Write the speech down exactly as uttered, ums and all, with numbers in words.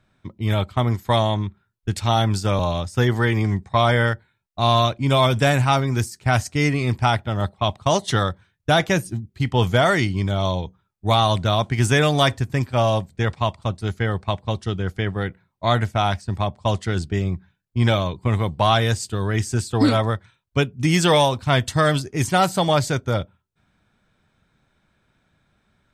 you know, coming from the times of uh, slavery and even prior, uh, you know, are then having this cascading impact on our pop culture. That gets people very, you know, riled up because they don't like to think of their pop culture, their favorite pop culture, their favorite artifacts in pop culture as being, you know, quote unquote biased or racist or whatever. Mm. But these are all kind of terms. It's not so much that the